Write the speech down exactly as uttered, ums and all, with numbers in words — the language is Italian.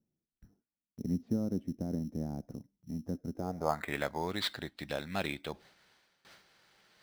Iniziò a recitare in teatro, interpretando anche i lavori scritti dal marito.